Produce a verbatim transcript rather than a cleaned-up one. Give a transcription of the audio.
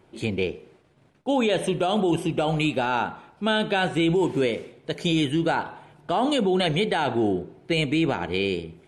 ခြင်းတဲ့ကိုယ့်ရဲ့ဆူတောင်းဖို့ဆူတောင်းနည်းကမှန်ကန်စေဖို့အတွက်သခင်ယေရှုကကောင်းကင်ဘုံနဲ့မေတ္တာကိုသင်ပေးပါတယ်